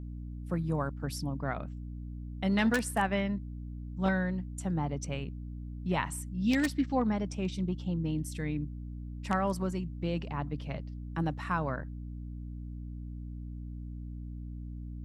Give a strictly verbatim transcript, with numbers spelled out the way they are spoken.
for your personal growth. And number seven, learn to meditate. Yes, years before meditation became mainstream, Charles was a big advocate on the power